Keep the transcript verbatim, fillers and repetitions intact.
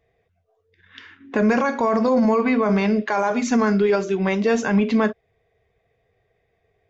També recordo molt vivament que l'avi se m'enduia els diumenges a mig matí.